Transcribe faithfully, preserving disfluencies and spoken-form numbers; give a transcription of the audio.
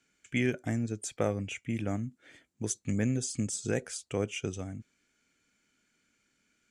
Spiel einsetzbaren Spielern mussten mindestens sechs Deutsche sein.